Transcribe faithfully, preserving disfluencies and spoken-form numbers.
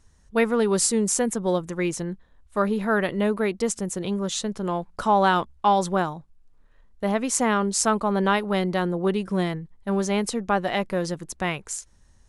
Waverley was soon sensible of the reason, for he heard at no great distance an English sentinel call out, "All's well." The heavy sound sunk on the night wind down the woody glen, and was answered by the echoes of its banks.